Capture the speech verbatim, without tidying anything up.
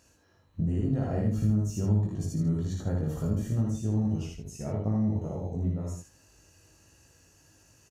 Neben der Eigenfinanzierung gibt es die Möglichkeit der Fremdfinanzierung durch Spezialbanken oder auch Universitäten.